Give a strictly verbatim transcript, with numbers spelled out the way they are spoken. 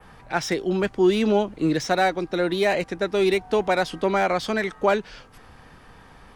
Hace un mes pudimos ingresar a Contraloría este trato directo para su toma de razón, el cual